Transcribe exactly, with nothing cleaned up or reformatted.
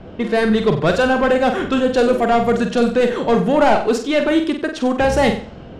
Family को बचाना पड़ेगा। तो चलो फटाफट से चलते। और वो रहा उसकी यार भाई कितना छोटा सा है,